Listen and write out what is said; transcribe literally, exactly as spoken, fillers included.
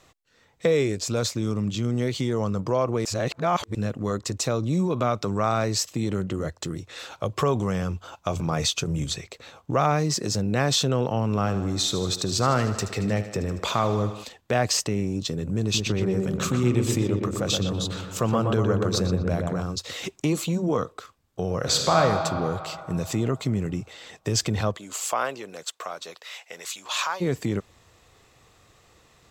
Hey, it's Leslie Odom Junior here on the Broadway Network to tell you about the Rise Theater Directory, a program of Maestro Music. Rise is a national online resource designed to connect and empower backstage and administrative and creative theater professionals from underrepresented backgrounds. If you work or aspire to work in the theater community, this can help you find your next project. And if you hire theater